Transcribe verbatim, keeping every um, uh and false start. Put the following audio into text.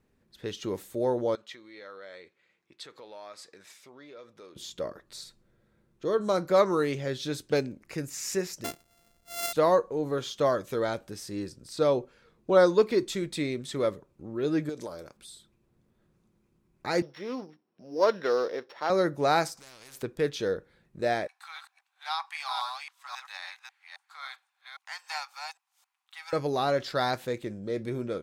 He's pitched to a four point one two E R A. He took a loss in three of those starts. Jordan Montgomery has just been consistent, start over start throughout the season. So when I look at two teams who have really good lineups, I do wonder if Tyler Glasnow is the pitcher that could not be on for the day, that could end up giving up a lot of traffic, and maybe, who knows,